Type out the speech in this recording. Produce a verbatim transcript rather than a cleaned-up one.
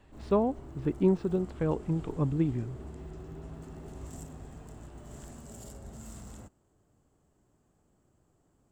So the incident fell into oblivion.